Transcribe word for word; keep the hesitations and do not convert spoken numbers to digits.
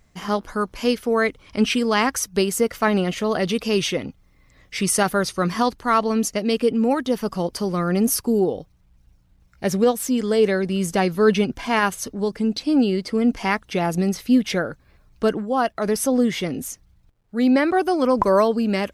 help her pay for it, and she lacks basic financial education. She suffers from health problems that make it more difficult to learn in school. As we'll see later, these divergent paths will continue to impact Jasmine's future. But what are the solutions? Remember the little girl we met